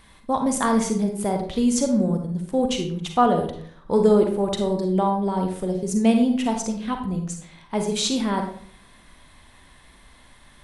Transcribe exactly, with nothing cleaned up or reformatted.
What Miss Allison had said pleased her more than the fortune which followed, although it foretold a long life full of as many interesting happenings as if she had